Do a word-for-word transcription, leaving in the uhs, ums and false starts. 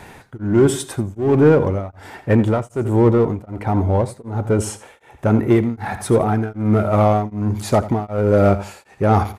gelöst wurde oder entlastet wurde. Und dann kam Horst und hat es dann eben zu einem, ähm, ich sag mal, äh, ja,